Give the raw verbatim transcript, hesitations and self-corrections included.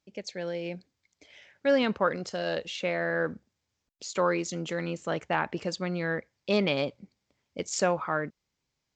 think it's really, really important to share stories and journeys like that because when you're in it, it's so hard